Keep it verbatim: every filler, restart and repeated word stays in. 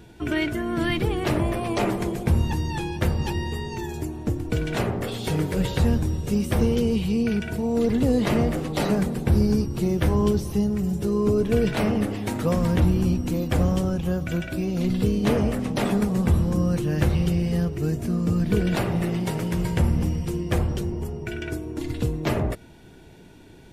शिव शक्ति से ही पूर्ण है, शक्ति के वो सिंदूर है, गौरी के गौरव के लिए जो हो रहे अब दूर है।